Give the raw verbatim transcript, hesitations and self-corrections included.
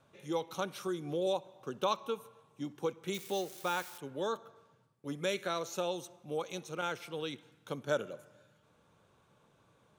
your country more productive. You put people back to work. We make ourselves more internationally competitive.